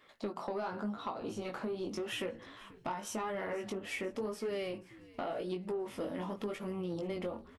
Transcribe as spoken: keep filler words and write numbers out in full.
就口感更好一些，可以就是把虾仁就是剁碎呃一部分，然后剁成泥那种，